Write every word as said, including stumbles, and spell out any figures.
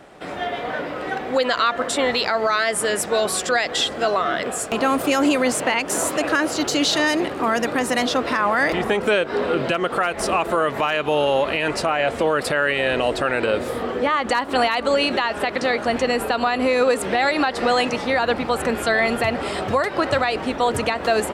When the opportunity arises, we'll stretch the lines. I don't feel he respects the Constitution or the presidential power. Do you think that Democrats offer a viable anti-authoritarian alternative? Yeah, definitely. I believe that Secretary Clinton is someone who is very much willing to hear other people's concerns and work with the right people to get those